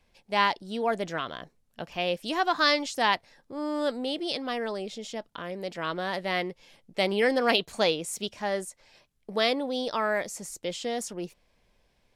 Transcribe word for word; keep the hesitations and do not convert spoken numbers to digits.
that you are the drama. Okay, if you have a hunch that mm, maybe in my relationship I'm the drama, then then you're in the right place, because when we are suspicious, or we